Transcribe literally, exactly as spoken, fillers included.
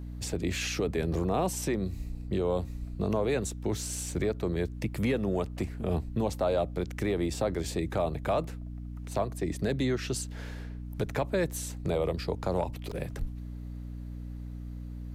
Mēs arī šodien runāsim, jo no, no vienas puses rietumi ir tik vienoti nostājā pret Krievijas agresiju kā nekad, sankcijas nebijušas, bet kāpēc nevaram šo karu apturēt?